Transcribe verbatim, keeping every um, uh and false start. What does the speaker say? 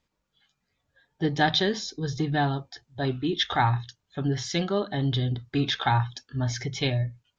The Duchess was developed by Beechcraft from the single-engined Beechcraft Musketeer.